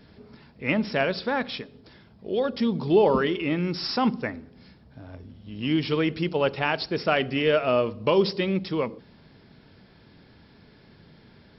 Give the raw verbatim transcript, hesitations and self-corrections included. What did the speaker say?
and satisfaction, or to glory in something. Uh, usually people attach this idea of boasting to a